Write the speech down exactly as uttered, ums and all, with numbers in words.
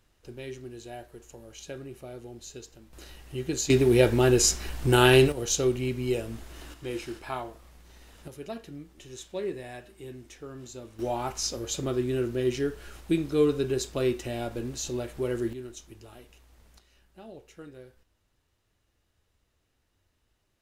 the measurement is accurate for our seventy-five ohm system. And you can see that we have minus nine or so D B M measured power. Now if we'd like to, to display that in terms of watts or some other unit of measure, we can go to the display tab and select whatever units we'd like. Now we'll turn the